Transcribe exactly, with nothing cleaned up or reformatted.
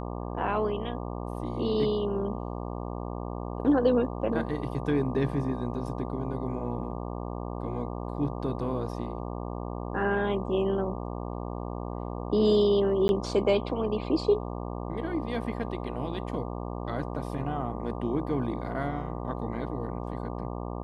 Ah, bueno. Sí, Y... es, No, dime, ah, perdón. es que estoy en déficit, entonces estoy comiendo como, como justo todo así. Ah, entiendo. ¿Y, y se te ha hecho muy difícil? Mira, hoy día fíjate que no, de hecho, a esta cena me tuve que obligar a, a comer, bueno, fíjate.